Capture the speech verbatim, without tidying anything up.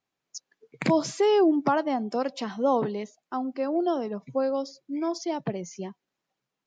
Posee un par de antorchas dobles, aunque uno de los fuegos no se aprecia.